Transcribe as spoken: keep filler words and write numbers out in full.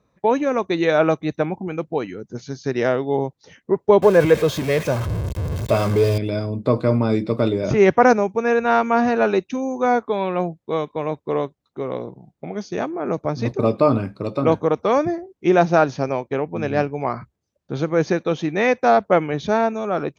pollo a lo que llega, a lo que estamos comiendo pollo. Entonces sería algo. Puedo ponerle tocineta. También le da un toque ahumadito calidad. Sí, es para no poner nada más de la lechuga con los, con, con los, cro- cro- ¿cómo que se llama? Los Los pancitos, crotones, los crotones. crotones y la salsa. No, quiero ponerle Ujú. algo más. Entonces puede ser tocineta, parmesano, la lechuga.